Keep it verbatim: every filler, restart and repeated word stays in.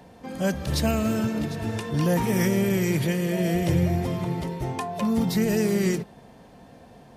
अच्छा लगे है मुझे